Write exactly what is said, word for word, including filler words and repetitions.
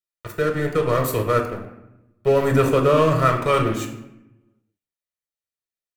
گفتم بیاین تا با هم صحبت کنیم. با امید خدا همکار بشیم.